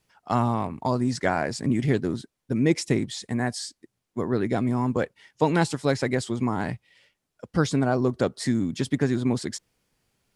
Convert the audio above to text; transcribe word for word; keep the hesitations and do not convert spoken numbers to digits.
um, all these guys, and you'd hear those the mixtapes, and that's what really got me on. But Funkmaster Flex, I guess, was my a person that I looked up to just because he was the most